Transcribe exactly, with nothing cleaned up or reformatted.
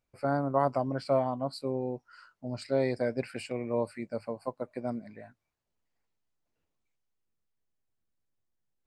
فاهم، الواحد عمال يشتغل على نفسه ومش لاقي تقدير في الشغل اللي هو فيه ده، فبفكر كده انقل يعني.